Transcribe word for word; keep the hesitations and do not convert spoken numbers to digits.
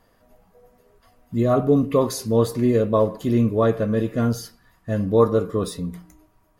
The album talks mostly about killing white Americans and border crossing.